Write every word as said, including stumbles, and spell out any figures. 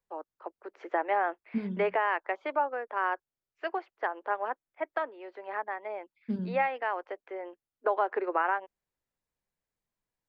더 덧붙이자면 음. 내가 아까 십억을 다 쓰고 싶지 않다고 하, 했던 이유 중에 하나는 이 음. 아이가 어쨌든 너가 그리고 말한